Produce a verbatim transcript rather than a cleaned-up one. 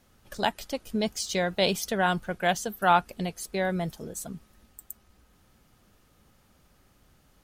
Eclectic mixture based around progressive rock and experimentalism.